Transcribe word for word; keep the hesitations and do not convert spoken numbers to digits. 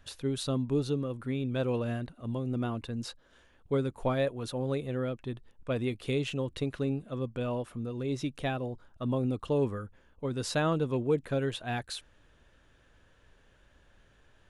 through some bosom of green meadowland among the mountains, where the quiet was only interrupted by the occasional tinkling of a bell from the lazy cattle among the clover, or the sound of a woodcutter's axe.